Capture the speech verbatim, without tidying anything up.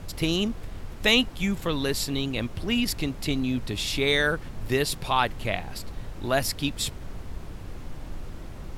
team, thank you for listening, and please continue to share this podcast. Let's keep spreading